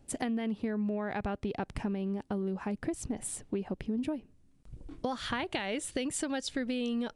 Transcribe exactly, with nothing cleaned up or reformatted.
and then hear more about the upcoming Aloha Christmas. We hope you enjoy. Well, hi guys. Thanks so much for being